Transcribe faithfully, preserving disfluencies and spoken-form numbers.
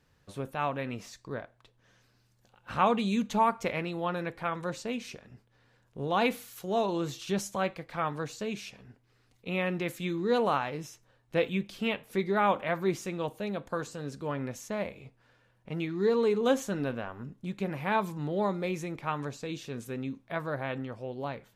without any script. How do you talk to anyone in a conversation? Life flows just like a conversation. And if you realize that you can't figure out every single thing a person is going to say, and you really listen to them, you can have more amazing conversations than you ever had in your whole life.